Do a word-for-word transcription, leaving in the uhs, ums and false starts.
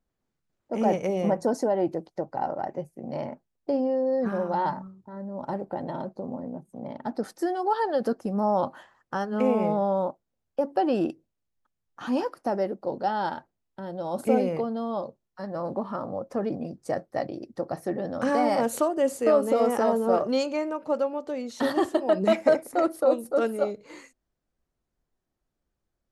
とか、まあ、ええ調子悪い時とかはですね、っていうのは、ああの、あるかなと思いますね。あと、普通のご飯の時も、ああ、ええのやっぱり、早く食べる子が、あの、遅い子ええの、あの、ご飯を取りに行っちゃったりとかするのああ、で、そうですよそうそうね。そうあの、そう。人間の子供と一緒ですもんね。そうそう本そうそう。当に。